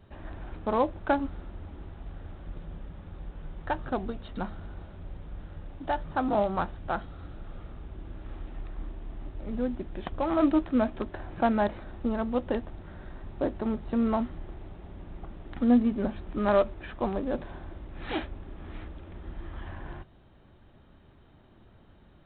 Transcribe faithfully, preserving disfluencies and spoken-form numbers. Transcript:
Пробка. Как обычно. До самого моста. Люди пешком идут. У нас тут фонарь не работает, поэтому темно. Но видно, что народ пешком идет.